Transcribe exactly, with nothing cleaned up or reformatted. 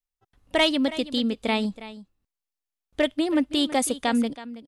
ប្រិយមិត្តជាទីមេត្រីព្រឹកនេះមន្ទីរកសិកម្ម